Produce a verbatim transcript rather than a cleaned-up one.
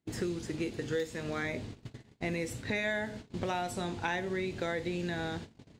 too to get the dress in white. And it's Pear Blossom Ivory Gardenia